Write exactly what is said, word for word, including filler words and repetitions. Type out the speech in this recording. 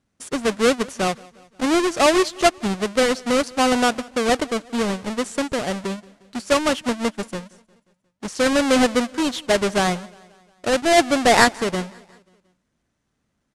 This is the grave itself, and it has always struck me that there is no small amount of poetical feeling in this simple ending to so much magnificence. The sermon may have been preached by design, or it may have been by accident.